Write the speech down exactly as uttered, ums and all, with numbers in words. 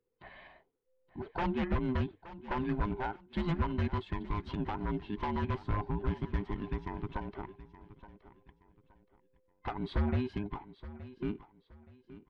关于人类，关于文化，这些人类的选择情感问题，在那个时候会是变成一个这样的状态。感受类型吧，嗯。